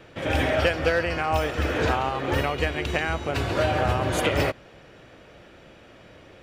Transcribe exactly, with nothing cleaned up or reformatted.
Getting dirty now, um, you know, getting in camp and um,